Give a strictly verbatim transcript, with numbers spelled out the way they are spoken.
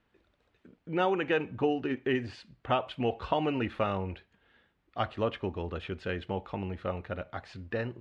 now and again, gold is perhaps more commonly found, archaeological gold, I should say, is more commonly found kind of accidentally